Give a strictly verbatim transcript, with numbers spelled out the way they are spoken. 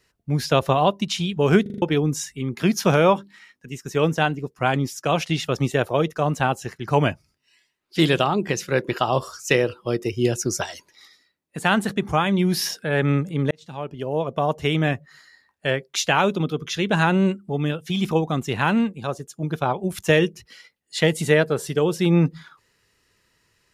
Mustafa Atici, der heute bei uns im Kreuzverhör, der Diskussionssendung auf Prime News zu Gast ist, was mich sehr freut. Ganz herzlich willkommen. Vielen Dank, es freut mich auch sehr, heute hier zu sein. Es haben sich bei Prime News ähm, im letzten halben Jahr ein paar Themen äh, gestaut, wo wir darüber geschrieben haben, wo wir viele Fragen an Sie haben. Ich habe es jetzt ungefähr aufgezählt. Ich schätze sehr, dass Sie da sind.